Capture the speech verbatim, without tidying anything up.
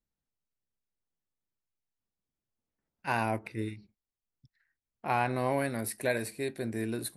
Ah, ok. Ah, no, bueno, es claro, es que depende de los